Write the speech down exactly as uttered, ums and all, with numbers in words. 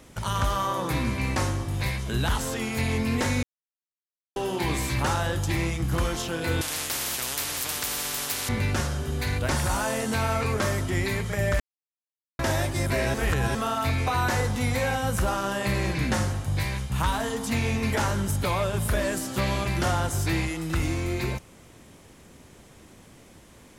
Arm, lass ihn nie los, halt ihn kuschel. Dein kleiner Reggae-Bär, Reggae-Bär will immer bei dir sein. Halt ihn ganz doll fest und lass ihn nie